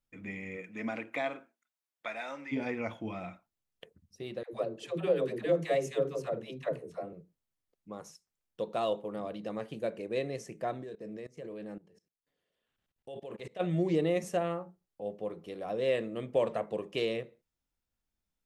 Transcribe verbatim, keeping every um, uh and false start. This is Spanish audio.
de, de marcar para dónde iba a ir la jugada. Sí, tal cual. Yo creo lo que creo es que hay ciertos artistas que están más tocados por una varita mágica que ven ese cambio de tendencia, lo ven antes. O porque están muy en esa, o porque la ven, no importa por qué,